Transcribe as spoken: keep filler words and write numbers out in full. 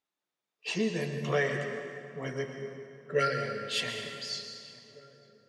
He then played with the Graham James.